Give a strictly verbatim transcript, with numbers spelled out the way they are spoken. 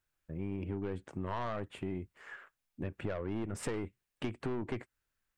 em Rio Grande do Norte, né, Piauí, não sei. O que que tu, que que